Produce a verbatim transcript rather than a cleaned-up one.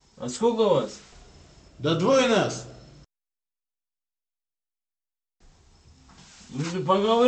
А сколько вас? Да двое нас. Ну ты поговори.